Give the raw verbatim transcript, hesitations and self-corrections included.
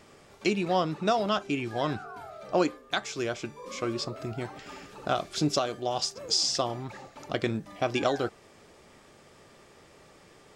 eighty-one. No, not eighty-one. Oh wait, actually I should show you something here. Uh, since I lost some, I can have the Elder